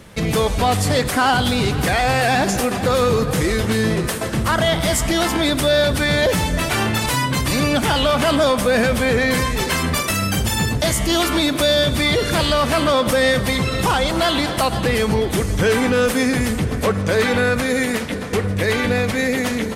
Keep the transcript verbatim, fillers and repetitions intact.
तो पछे खाली कैश उठौथिबी अरे excuse me baby hello hello baby excuse me baby hello hello baby finally तते मु उठै नबी उठै नबी उठै नबी।